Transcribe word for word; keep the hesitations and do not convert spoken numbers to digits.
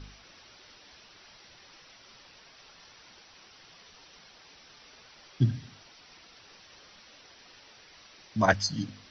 垃圾。